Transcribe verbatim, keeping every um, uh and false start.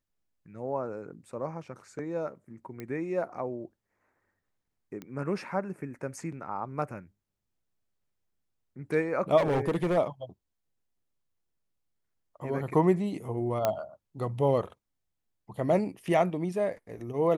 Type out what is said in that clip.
ان هو بصراحة شخصية في الكوميدية او ملوش حل في التمثيل عامة. انت ايه لا، ما هو اكتر؟ كده كده هو هو يبقى ك... ككوميدي هو جبار. وكمان في عنده ميزة اللي هو